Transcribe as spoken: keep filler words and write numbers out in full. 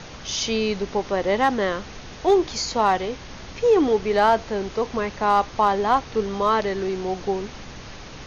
și, după părerea mea, o închisoare, fie mobilată întocmai ca palatul marelui mogun,